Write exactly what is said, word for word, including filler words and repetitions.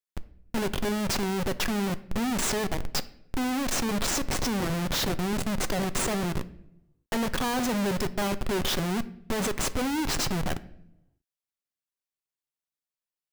When it came to the turn of being a servant, he received sixty-one shillings instead of seventy, and the cause of the defalcation was explained to him.